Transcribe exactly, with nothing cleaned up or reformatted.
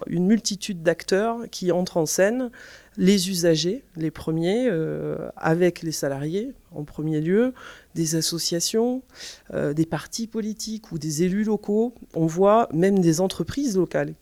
une multitude d'acteurs qui entrent en scène, les usagers, les premiers, euh, avec les salariés en premier lieu, des associations, euh, des partis politiques ou des élus locaux. On voit même des entreprises locales